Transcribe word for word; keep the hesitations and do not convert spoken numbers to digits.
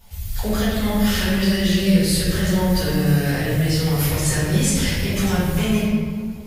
Concrètement, un usager se présente à la maison en France Service et pour un bénéfice